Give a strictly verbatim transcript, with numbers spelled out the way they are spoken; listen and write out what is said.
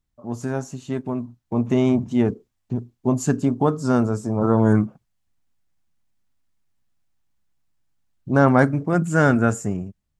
Você assistia quando, quando tem, tinha, quando você tinha quantos anos, assim, mais ou menos? Não, mas com quantos anos, assim?